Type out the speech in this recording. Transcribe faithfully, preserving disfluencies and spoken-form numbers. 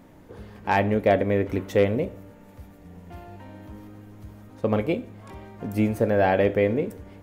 Add new category మీద click చేయండి. So మనకి జీన్స్ అనేది యాడ్ అయిపోయింది.